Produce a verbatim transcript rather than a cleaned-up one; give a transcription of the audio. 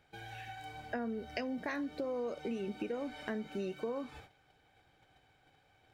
Um, è un canto limpido, antico,